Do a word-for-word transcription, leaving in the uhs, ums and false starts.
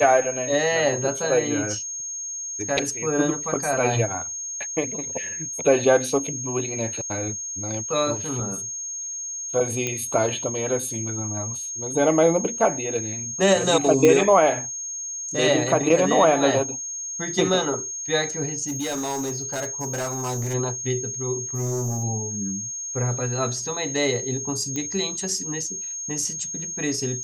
estagiário, né? Dá É, conta de estagiário. exatamente. Os Sempre caras assim, tudo explorando por pra causa de caralho. estagiário. Estagiário sofre bullying, né, cara? Na época que eu Sofre, fiz, mano. fazia estágio também era assim, mais ou menos. Mas era mais na brincadeira, né? É, É não, o brincadeira e não meu. é. Daí É, é brincadeira não brincadeira, é, não na é. verdade. Porque, mano, pior que eu recebia mal, mas o cara cobrava uma grana preta pro, pro, pro rapaziada. Ah, pra você ter uma ideia, ele conseguia cliente assim, nesse, nesse tipo de preço. Ele